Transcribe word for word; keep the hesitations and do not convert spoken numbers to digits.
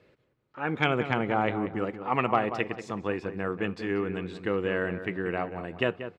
I'm kind of the kind of guy who would be like, I'm going to buy a ticket to someplace I've never been to and then just go there and figure it out when I get